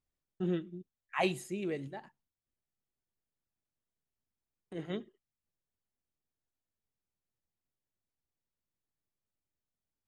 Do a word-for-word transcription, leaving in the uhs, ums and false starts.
Ujú. Ay, sí, ¿verdad? Ujú.